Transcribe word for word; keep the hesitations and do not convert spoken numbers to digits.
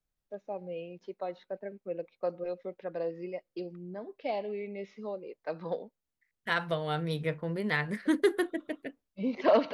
Pessoalmente, pode ficar tranquila que quando eu for para Brasília, eu não quero ir nesse rolê, tá bom? Tá bom, amiga, combinado. Então